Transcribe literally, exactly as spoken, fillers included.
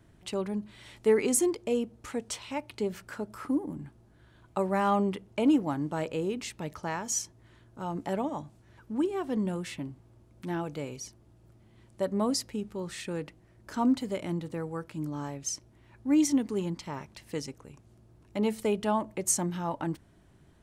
children, there isn't a protective cocoon around anyone by age, by class, um, at all. We have a notion nowadays that most people should come to the end of their working lives reasonably intact physically. And if they don't, it's somehow unfair.